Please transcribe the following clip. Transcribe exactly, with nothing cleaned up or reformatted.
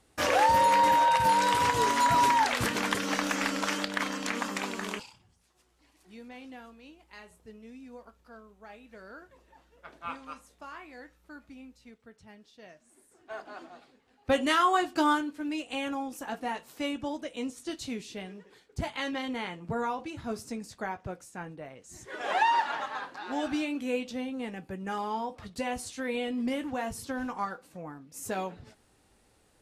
You may know me as the New Yorker writer who was fired for being too pretentious. But now I've gone from the annals of that fabled institution to M N N, where I'll be hosting Scrapbook Sundays. We'll be engaging in a banal, pedestrian, Midwestern art form. So